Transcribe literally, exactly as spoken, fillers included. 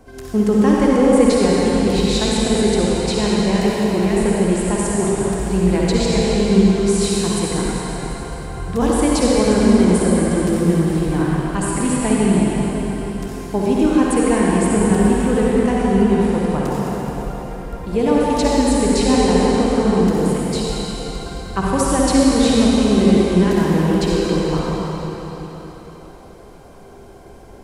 În total de douăzeci de articole și șaisprezece oficiali de are figurează pe lista scurtă, printre aceștia fiind inclus și Hațegan. Doar zece vor rămâne însă pentru turneul final, a scris Tainet. Ovidiu Hațegan este un arbitru reputat în lumea fotbalului. El a oficiat în special la Toto două mii douăzeci. A fost la centru și în opiniile finale ale Ligii Europa.